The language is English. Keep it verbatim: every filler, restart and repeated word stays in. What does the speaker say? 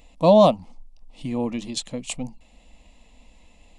"Go on," he ordered his coachman.